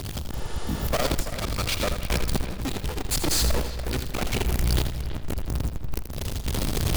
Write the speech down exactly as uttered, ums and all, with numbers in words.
Jedenfalls kann man statt einem Umweltschutz auch eine Plage.